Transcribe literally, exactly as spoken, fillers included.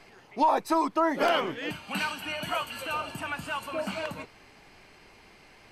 One, two, three. When I was there broke, I used to always tell myself I'm a still